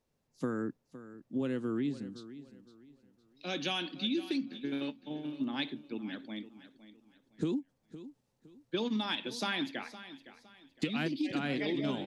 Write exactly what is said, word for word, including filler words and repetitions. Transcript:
for for whatever reasons. Uh, John, do you think Bill Nye could build an airplane? Who? Who? Bill Nye, the science guy. Do you I, think he could I, I no,